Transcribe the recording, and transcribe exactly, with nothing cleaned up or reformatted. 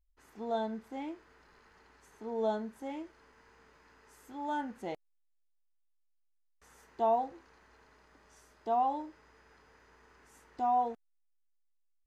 slunting, slunting, slunting. Stall, stall, stall.